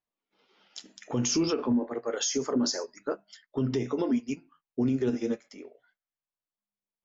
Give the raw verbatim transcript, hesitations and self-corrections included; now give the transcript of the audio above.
Quan s'usa com a preparació farmacèutica, conté com a mínim un ingredient actiu.